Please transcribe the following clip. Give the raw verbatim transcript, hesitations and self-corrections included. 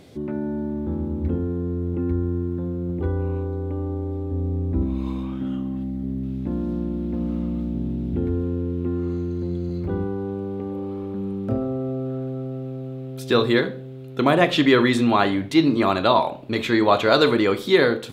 Still here? There might actually be a reason why you didn't yawn at all. Make sure you watch our other video here to